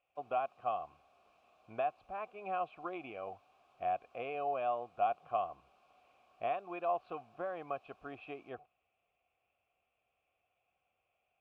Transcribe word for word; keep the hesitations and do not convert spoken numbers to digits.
dot com. That's Packing House Radio at A O L dot com. And we'd also very much appreciate your